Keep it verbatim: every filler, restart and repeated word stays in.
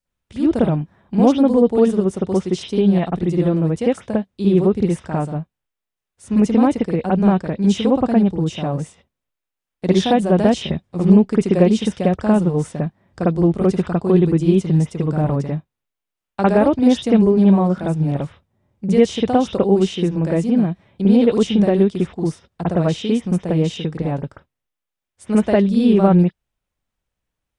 Компьютером можно было пользоваться после чтения определенного текста и его пересказа. С математикой, однако, ничего пока не получалось. Решать задачи внук категорически отказывался, как был против какой-либо деятельности в огороде. Огород меж тем был немалых размеров. Дед считал, что овощи из магазина имели очень далекий вкус от овощей с настоящих грядок. С ностальгией Иван Михайлович